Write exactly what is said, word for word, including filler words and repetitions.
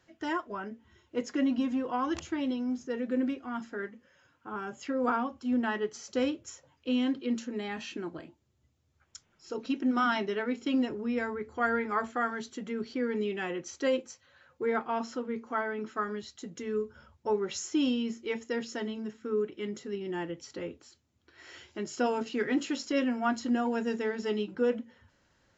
that one, it's going to give you all the trainings that are going to be offered uh, throughout the United States and internationally. So keep in mind that everything that we are requiring our farmers to do here in the United States, we are also requiring farmers to do overseas if they're sending the food into the United States. And so if you're interested and want to know whether there is any good